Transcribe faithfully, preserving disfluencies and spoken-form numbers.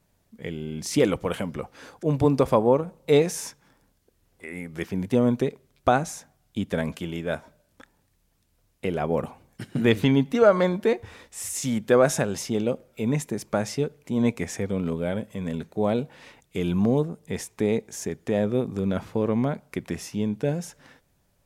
el cielo, por ejemplo. Un punto a favor es eh, definitivamente paz y tranquilidad. Elaboro. Definitivamente, si te vas al cielo, en este espacio tiene que ser un lugar en el cual el mood esté seteado de una forma que te sientas